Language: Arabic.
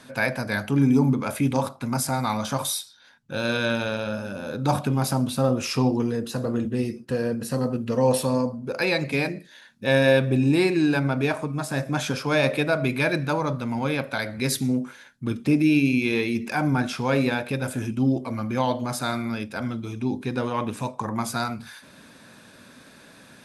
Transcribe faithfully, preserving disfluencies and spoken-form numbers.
بتاعتها ده. يعني طول اليوم بيبقى فيه ضغط مثلا على شخص، آه، ضغط مثلا بسبب الشغل، بسبب البيت، آه، بسبب الدراسة، ب- أيا كان. آه، بالليل لما بياخد مثلا يتمشى شوية كده بيجاري الدورة الدموية بتاع جسمه، بيبتدي يتأمل شوية كده في هدوء. أما بيقعد مثلا يتأمل بهدوء كده ويقعد يفكر مثلا